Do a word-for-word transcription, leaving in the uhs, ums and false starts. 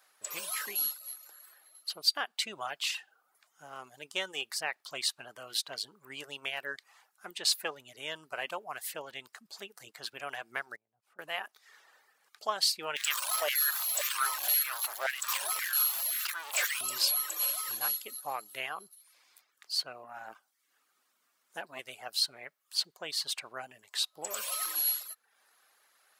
hay tree. So it's not too much. Um, and again, the exact placement of those doesn't really matter. I'm just filling it in, but I don't want to fill it in completely because we don't have memory enough for that. Plus, you want to give the player room to be able to run in through here, through the trees, and not get bogged down. So uh, that way they have some some places to run and explore.